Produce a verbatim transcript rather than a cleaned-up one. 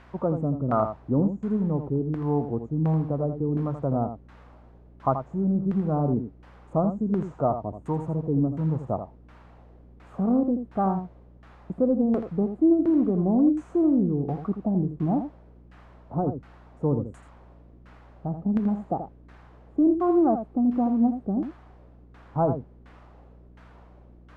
トカイさんからよん種類のケーブルをご注文いただいておりましたが、発注に不備があり、さん種類しか発送されていませんでした。そうですか。それで別の便でもういち種類を送ったんですね。はい、そうです。わかりました。先方には伝えてありますか？はい。